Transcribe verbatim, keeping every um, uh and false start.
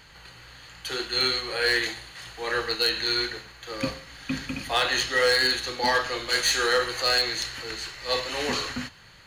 to do a, whatever they do to, to find his graves, to mark them, make sure everything is, is up in order.